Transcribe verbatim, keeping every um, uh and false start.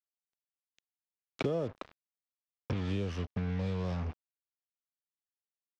Как режут мыло.